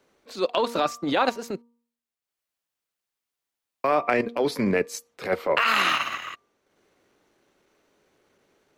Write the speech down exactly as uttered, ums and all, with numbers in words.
So ausrasten. Ja, das ist ein... War ein Außennetztreffer. Ah!